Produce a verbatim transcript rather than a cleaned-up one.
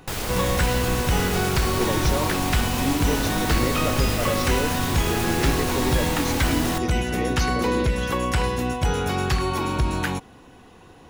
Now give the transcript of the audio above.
Per això, l'índex permet la comparació del nivell de poder adquisitiu de diferents economies.